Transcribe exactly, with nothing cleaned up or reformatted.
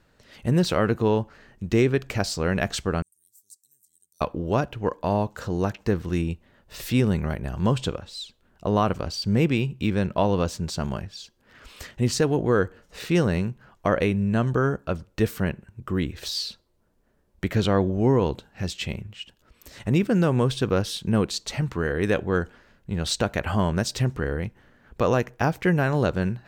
In this article, David Kessler, an expert on about what we're all collectively feeling right now, most of us, a lot of us, maybe even all of us in some ways. And he said what we're feeling are a number of different griefs because our world has changed. And even though most of us know it's temporary, that we're, you know, stuck at home, that's temporary. But like after nine eleven